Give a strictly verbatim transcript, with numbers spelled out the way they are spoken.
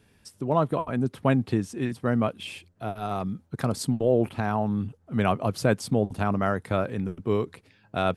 The one I've got in the twenties is very much um, a kind of small town. I mean, I've, I've said small town America in the book. Uh,